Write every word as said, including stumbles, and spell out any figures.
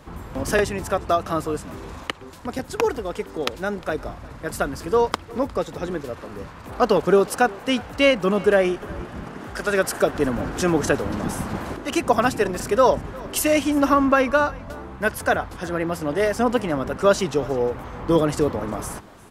最初に使った感想ですね。まあ、キャッチボールとかは結構何回かやってたんですけど、ノックはちょっと初めてだったんで、あとはこれを使っていってどのくらい形がつくかっていうのも注目したいと思います。で結構話してるんですけど、既製品の販売が夏から始まりますので、その時にはまた詳しい情報を動画にしていこうと思います。